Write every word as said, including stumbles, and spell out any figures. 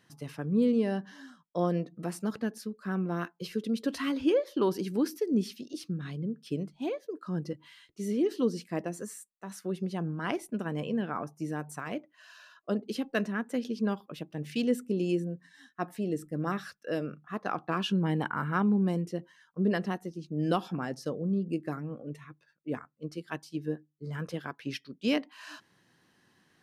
aus der Familie. Und was noch dazu kam, war, ich fühlte mich total hilflos. Ich wusste nicht, wie ich meinem Kind helfen konnte. Diese Hilflosigkeit, das ist das, wo ich mich am meisten dran erinnere aus dieser Zeit. Und ich habe dann tatsächlich noch, ich habe dann vieles gelesen, habe vieles gemacht, ähm, hatte auch da schon meine Aha-Momente und bin dann tatsächlich nochmal zur Uni gegangen und habe ja integrative Lerntherapie studiert.